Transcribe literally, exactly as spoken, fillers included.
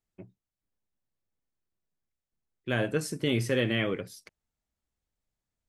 Claro, entonces tiene que ser en euros.